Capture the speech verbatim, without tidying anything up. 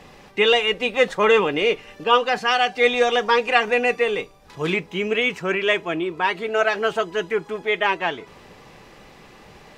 त्यसलाई यतिकै छोड्यो भने गाउँका सारा चेलीहरूलाई बाँकी राख्दैन त्यसले। भोलि तिम्रै छोरीलाई पनि बाँकी नराख्न सक्छ त्यो टुपे डाँकाले।